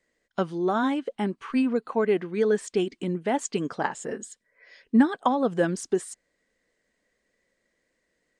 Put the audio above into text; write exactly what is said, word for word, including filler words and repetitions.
of live and pre-recorded real estate investing classes. Not all of them specifically